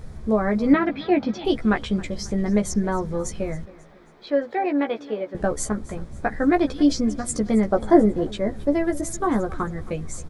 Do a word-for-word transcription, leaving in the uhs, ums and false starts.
Laura did not appear to take much interest in the Miss Melvilles here. She was very meditative about something, but her meditations must have been of a pleasant nature, for there was a smile upon her face.